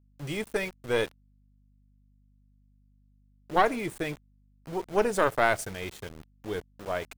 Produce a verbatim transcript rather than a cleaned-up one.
do you think that, why do you think, what is our fascination with, like,